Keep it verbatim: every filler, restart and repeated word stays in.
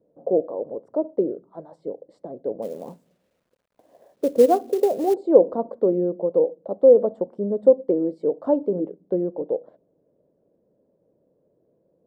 効果を持つかっていう話をしたいと思います。で、手書きで文字を書くということ、例えば貯金のちょっていう字を書いてみるということ、